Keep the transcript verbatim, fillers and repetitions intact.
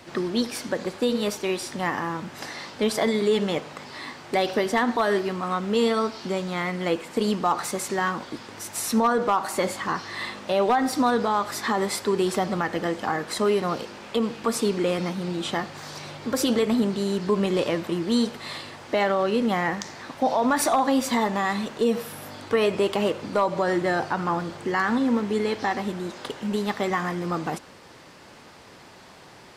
two weeks. But the thing is, there's nga, um, there's a limit. Like, for example, yung mga milk, ganyan, like, three boxes lang. Small boxes, ha. Eh, one small box, halos two days lang tumatagal kay Ark. So, you know, imposible na hindi siya, imposible na hindi bumili every week. Pero, yun nga, kung oh, mas okay sana if pwede kahit double the amount lang yung mabili para hindi, hindi niya kailangan lumabas.